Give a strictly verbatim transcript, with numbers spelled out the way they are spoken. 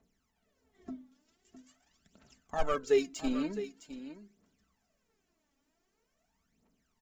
Proverbs eighteen.